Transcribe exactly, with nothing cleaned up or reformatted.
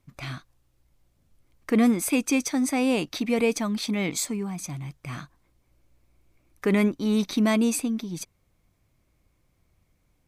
다. 그는 셋째 천사의 기별의 정신을 소유하지 않았다. 그는 이 기만이 생기기 전